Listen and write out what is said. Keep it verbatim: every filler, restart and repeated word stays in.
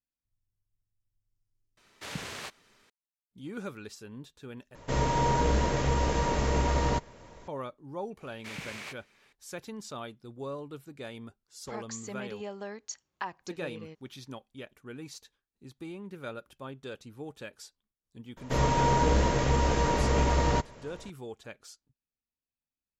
You have listened to an horror role-playing adventure set inside the world of the game Solemn Proximity Veil. Alert activated. The game, which is not yet released, is being developed by Dirty Vortex, and you can find out more at dirty vortex